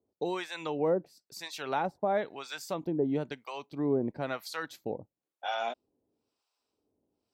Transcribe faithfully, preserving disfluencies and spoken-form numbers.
always in the works since your last fight? Was this something that you had to go through and kind of search for? Uh,